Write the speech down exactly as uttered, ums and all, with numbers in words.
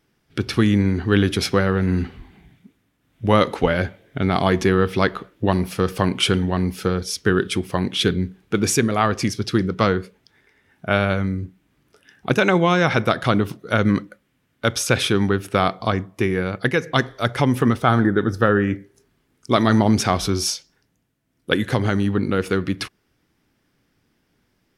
between religious wear and workwear, and that idea of like one for function, one for spiritual function, but the similarities between the both. Um, I don't know why I had that kind of um, obsession with that idea. I guess I, I come from a family that was very, like my mum's house was, like you come home, you wouldn't know if there would be tw-